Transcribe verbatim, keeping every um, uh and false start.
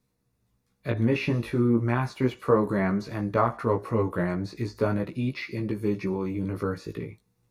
Admission to master's programs and doctoral programs is done at each individual university.